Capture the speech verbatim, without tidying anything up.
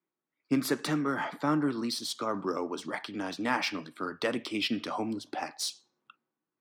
In September, founder Lisa Scarborough was recognized nationally for her dedication to homeless pets.